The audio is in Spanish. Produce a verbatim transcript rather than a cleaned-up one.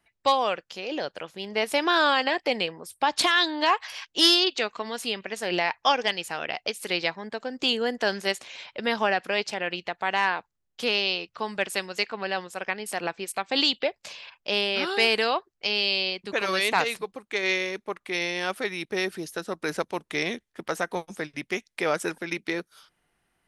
porque el otro fin de semana tenemos pachanga y yo como siempre soy la organizadora estrella junto contigo, entonces mejor aprovechar ahorita para que conversemos de cómo le vamos a organizar la fiesta a Felipe, eh, Ah, pero eh, ¿tú pero cómo ven, te estás? digo, ¿por qué, por qué a Felipe de fiesta sorpresa? ¿Por qué? ¿Qué pasa con Felipe? ¿Qué va a hacer Felipe?